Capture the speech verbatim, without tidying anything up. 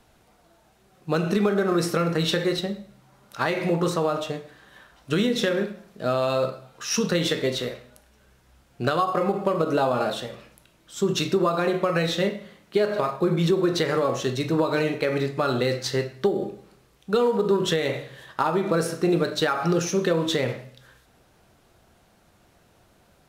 મંત્રીમંડળનું વિસ્તરણ થઈ શકે છે? આ એક મોટો સવાલ છે. જોઈએ છે હવે શું થઈ શકે છે. નવા પ્રમુખ પણ બદલાવાના છે. શું જીતુ વાઘાણી પણ રહેશે કે અથવા કોઈ બીજો કોઈ ચહેરો આવશે? જીતુ વાઘાણી કેબિનેટમાં લે છે તો ઘણું બધું છે. આવી પરિસ્થિતિની વચ્ચે આપનું શું કહેવું છે?